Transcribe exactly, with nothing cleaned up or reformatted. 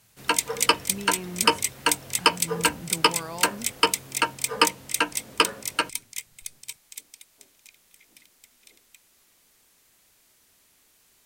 means um, the world.